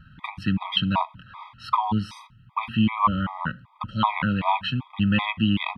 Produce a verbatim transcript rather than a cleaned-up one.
policy mentioned that schools, if you are applying early action, you may be